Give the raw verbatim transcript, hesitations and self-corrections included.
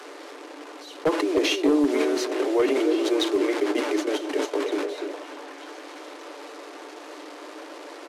Spotting the sheer wheels and avoiding losers will make a big difference to their fortunes.